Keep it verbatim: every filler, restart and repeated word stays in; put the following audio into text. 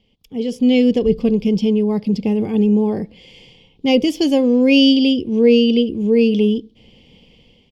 I just knew that we couldn't continue working together anymore. Now, this was a really, really, really